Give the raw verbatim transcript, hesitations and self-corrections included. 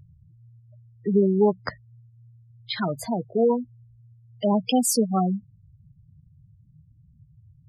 Le wok 炒菜锅 La casserole